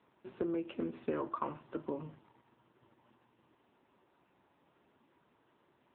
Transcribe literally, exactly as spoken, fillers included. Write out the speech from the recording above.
to make him feel comfortable.